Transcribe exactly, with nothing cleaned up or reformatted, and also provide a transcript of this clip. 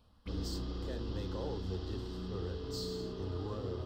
can make all the difference in the world.